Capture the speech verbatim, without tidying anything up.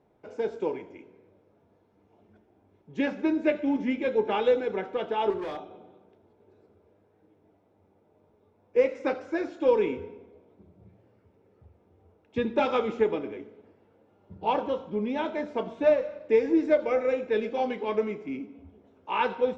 Success story थी। जिस दिन से टू जी के घोटाले में भ्रष्टाचार हुआ, एक सक्सेस स्टोरी चिंता का विषय बन गई। और जो दुनिया के सबसे तेजी से बढ़ रही टेलीकॉम इकोनॉमी थी, आज कोई